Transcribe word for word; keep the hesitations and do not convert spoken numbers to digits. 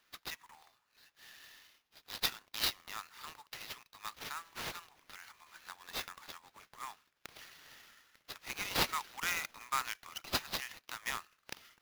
특집으로 이천이십 년 한국 대중음악상 수상곡들을 한번 만나보는 시간 가져보고 있고요. 자, 백예린 씨가 올해 음반을 또 이렇게 차지를 했다면